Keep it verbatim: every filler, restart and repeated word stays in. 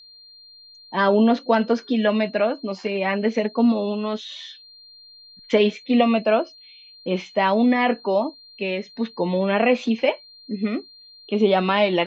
a unos cuantos kilómetros, no sé, han de ser como unos seis kilómetros, está un arco que es pues como un arrecife, uh-huh, que se llama el